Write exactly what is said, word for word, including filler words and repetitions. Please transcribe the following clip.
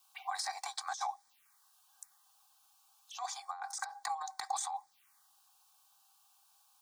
掘り下げていきましょう。商品は使ってもらってこそ